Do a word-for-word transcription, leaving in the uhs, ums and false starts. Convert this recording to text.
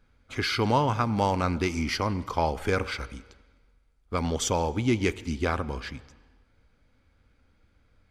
که شما هم مانند ایشان کافر شوید و مساوی یکدیگر باشید.